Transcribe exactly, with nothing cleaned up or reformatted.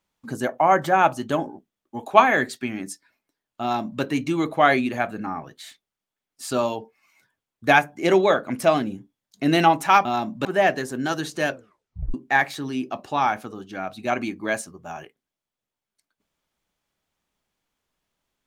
because there are jobs that don't require experience, um, but they do require you to have the knowledge. So that it'll work, I'm telling you. And then on top um, of that, there's another step to actually apply for those jobs. You got to be aggressive about it.